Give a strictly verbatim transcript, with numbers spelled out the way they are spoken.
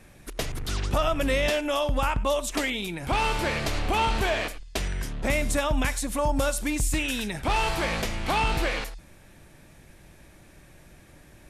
Permanent or whiteboard screen. Pump it, pump it. Pentel MaxiFlow must be seen. Pump it, pump it.